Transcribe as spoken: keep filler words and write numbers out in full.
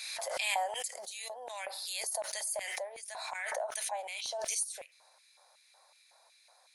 and due northeast of the center is the heart of the financial district.